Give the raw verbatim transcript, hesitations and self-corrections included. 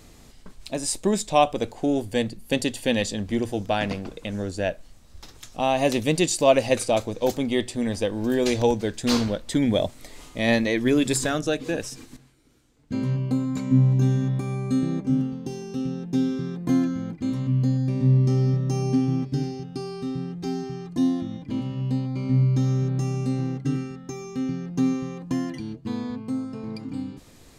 as a spruce top with a cool vin vintage finish and beautiful binding and rosette. Uh, it has a vintage slotted headstock with open gear tuners that really hold their tune, tune well. And it really just sounds like this.